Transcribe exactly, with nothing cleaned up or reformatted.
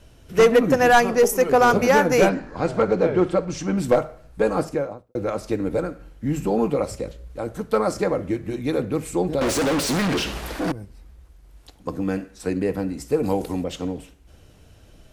Devletten herhangi destek alan bir yer değil. Ben hasbelkader evet. dört yüz altmış şubemiz var. Ben asker, askerim efendim. yüzde onudur asker. Yani kırk tane asker var. Gelen dört yüz on tanesi benim sivildir. Evet. Bakın ben Sayın Beyefendi isterim hava kurum başkanı olsun.